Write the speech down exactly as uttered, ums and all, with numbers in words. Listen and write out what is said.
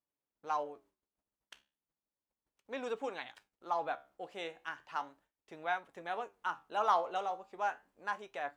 เราไม่รู้จะพูดไงอ่ะเราแบบโอเคอ่ะทำถึงแม้ถึงแม้ว่าอ่ะแล้วเราแล้วเราก็คิดว่าหน้าที่แก